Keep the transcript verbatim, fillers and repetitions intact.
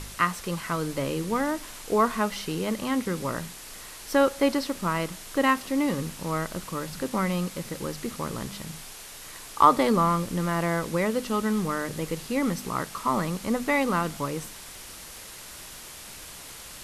asking how they were or how she and Andrew were. So they just replied, "Good afternoon," or, of course, "Good morning" if it was before luncheon. All day long, no matter where the children were, they could hear Miss Lark calling in a very loud voice,